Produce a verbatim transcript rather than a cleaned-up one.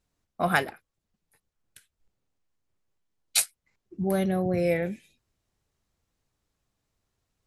Ojalá. Bueno, Will.